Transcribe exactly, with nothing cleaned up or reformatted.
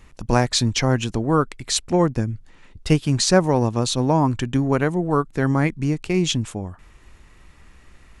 The blacks in charge of the work explored them, taking several of us along to do whatever work there might be occasion for.